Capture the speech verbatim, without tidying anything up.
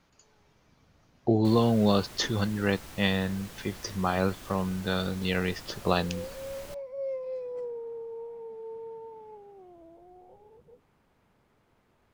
Oolong was two hundred fifty miles from the nearest land.